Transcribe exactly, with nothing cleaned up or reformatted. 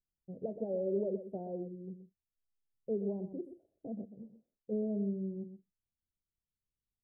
la clave del Wi-Fi es One Piece. Em,